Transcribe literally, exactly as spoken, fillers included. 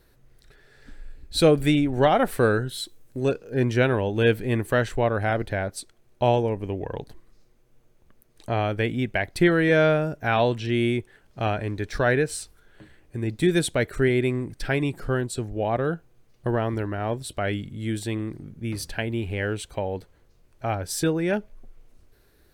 So the rotifers li- in general live in freshwater habitats all over the world. Uh, they eat bacteria, algae, uh, and detritus. And they do this by creating tiny currents of water around their mouths by using these tiny hairs called uh, cilia.